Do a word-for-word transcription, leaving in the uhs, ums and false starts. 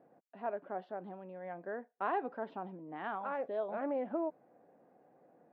had a crush on him when you were younger. I have a crush on him now, I, still. I mean, who...